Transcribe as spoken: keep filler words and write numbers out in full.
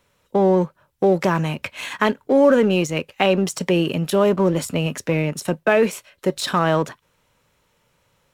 all organic, and all of the music aims to be enjoyable listening experience for both the child